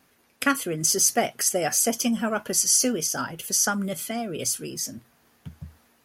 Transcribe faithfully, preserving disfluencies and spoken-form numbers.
Catherine suspects they are setting her up as a suicide for some nefarious reason.